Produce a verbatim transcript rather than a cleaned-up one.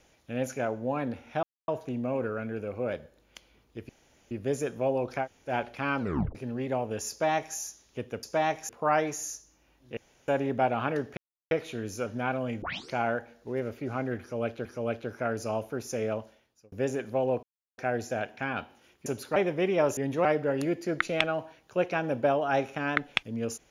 and it's got one healthy motor under the hood. If you visit Volocock dot com, you can read all the specs, get the specs, price, study about one hundred pictures of not only the car, but we have a few hundred collector collector cars all for sale. So visit Volocars dot com. If you subscribe to the videos, if you enjoyed our YouTube channel, click on the bell icon and you'll